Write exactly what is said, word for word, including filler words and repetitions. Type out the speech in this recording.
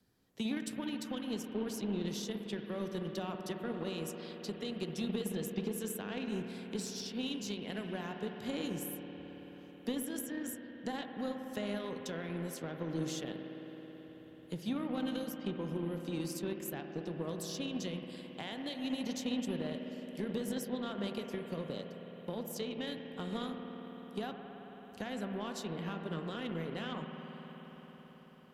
The year twenty twenty is forcing you to shift your growth and adopt different ways to think and do business because society is changing at a rapid pace. Businesses that will fail during this revolution. If you are one of those people who refuse to accept that the world's changing and that you need to change with it, your business will not make it through COVID. Bold statement? Uh-huh. Yep. Guys, I'm watching it happen online right now.